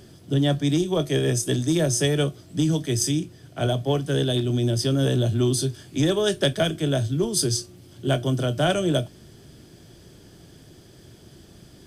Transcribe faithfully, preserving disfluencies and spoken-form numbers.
Doña Pirigua, que desde el día cero dijo que sí al aporte de las iluminaciones de las luces. Y debo destacar que las luces la contrataron y la